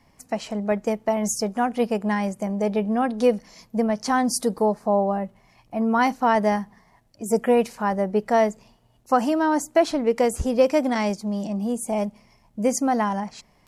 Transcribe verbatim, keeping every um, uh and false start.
special, but their parents did not recognize them. They did not give them a chance to go forward. And my father is a great father, because for him I was special, because he recognized me and he said, this Malala,